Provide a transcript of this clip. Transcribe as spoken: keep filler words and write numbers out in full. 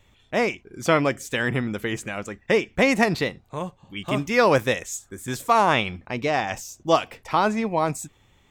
Hey, so I'm like staring him in the face now. It's like, hey, pay attention. Huh? We can huh? deal with this. This is fine, I guess. Look, Tazi wants